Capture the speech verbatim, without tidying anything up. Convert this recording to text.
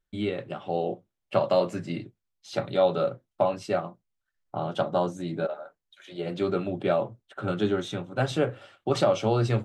业，然后找到自己想要的方向啊，找到自己的就是研究的目标，可能这就是幸福。但是我小时候的幸福。